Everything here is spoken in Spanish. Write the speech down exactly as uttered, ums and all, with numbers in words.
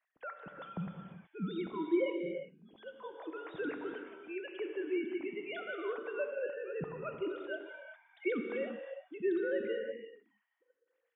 Siempre,